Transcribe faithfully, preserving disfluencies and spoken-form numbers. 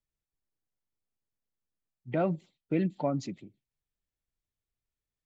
Dove film कौन सी थी?